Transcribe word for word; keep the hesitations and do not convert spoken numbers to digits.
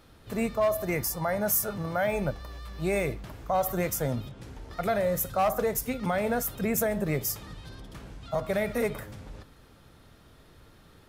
Three cos three X minus nine ఏ cos three X అయింది. అట్లానే cos three ఎక్స్కి minus three sine three X. Okay, I take